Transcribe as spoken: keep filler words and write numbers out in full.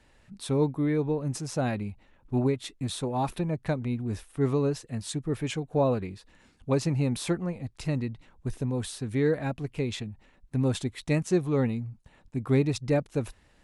so agreeable in society, but which is so often accompanied with frivolous and superficial qualities, was in him certainly attended with the most severe application, the most extensive learning, the greatest depth of